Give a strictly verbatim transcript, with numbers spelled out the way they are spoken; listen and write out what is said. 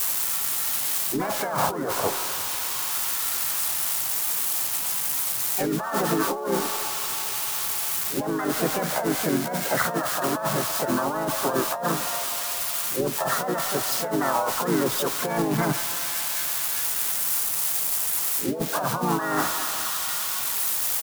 نفع خلقه. البعض بيقول لما الكتاب قال في البدء خلق الله السماوات والأرض يبقى خلق السماء وكل سكانها، يبقى هما